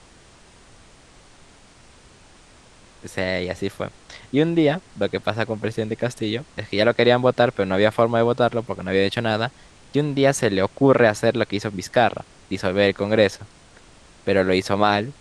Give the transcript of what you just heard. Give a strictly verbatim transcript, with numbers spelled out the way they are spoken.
Sí, y así fue. Y un día, lo que pasa con presidente Castillo es que ya lo querían votar, pero no había forma de votarlo porque no había hecho nada. Y un día se le ocurre hacer lo que hizo Vizcarra, disolver el Congreso. Pero lo hizo mal